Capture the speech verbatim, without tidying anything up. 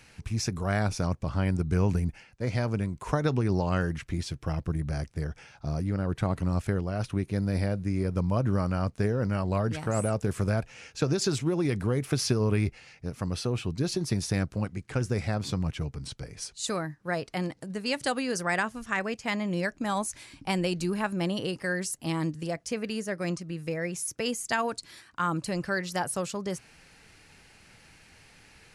piece of grass out behind the building. They have an incredibly large piece of property back there. Uh, you and I were talking off air last weekend. They had the uh, the mud run out there, and a large yes. crowd out there for that. So this is really a great facility from a social distancing standpoint because they have so much open space. Sure, right. And the V F W is right off of Highway ten in New York Mills, and they do have many acres, and the activities are going to be very spaced out um, to encourage that social distancing.